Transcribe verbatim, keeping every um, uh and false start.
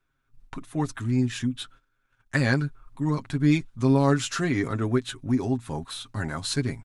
put forth green shoots, and grew up to be the large tree under which we old folks are now sitting.